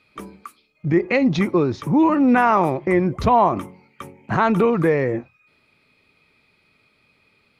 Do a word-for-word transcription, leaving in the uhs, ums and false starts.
the N G Os who now in turn handle the